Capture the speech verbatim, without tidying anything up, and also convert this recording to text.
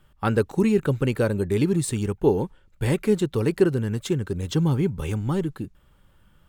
அந்த courier கம்பெனிகாரங்க delivery செய்யறப்போ பேக்கேஜ தொலைக்கிறத நினைச்சு எனக்கு நெஜமாவே பயமா இருக்கு.